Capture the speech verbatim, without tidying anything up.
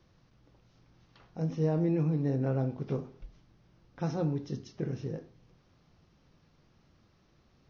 安静網のふうにならんこと、かさむちちとろせ。